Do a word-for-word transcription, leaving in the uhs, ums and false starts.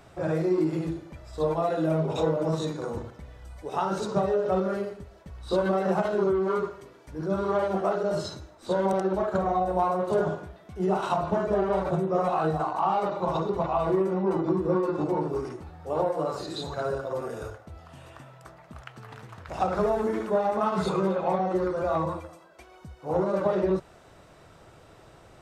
ay leeyihiin Soomaaliland wuxuu lama sii karo waxaan isku kala qalmay Soomaali hadalweeyo midnimada muqaddas Soomaali makana maarato iyo xabada waa ku garaacay caalamku haduu caawiyo inuu dowladda ku ogolayay walaaladaas isku kala qalmay حكوا لي ما مسؤول عن العراق ولا بايد